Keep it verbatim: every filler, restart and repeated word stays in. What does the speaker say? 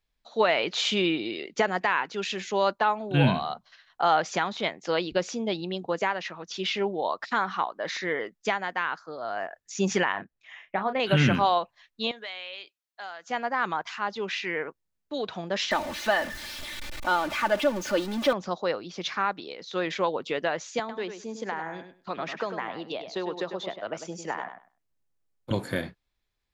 会去加拿大，就是说当我、嗯、呃想选择一个新的移民国家的时候，其实我看好的是加拿大和新西兰。然后那个时候、嗯、因为呃加拿大嘛，它就是不同的省份嗯、呃，它的政策移民政策会有一些差别，所以说我觉得相对新西兰可能是更难一点，所以我最后选择了新西兰。OK，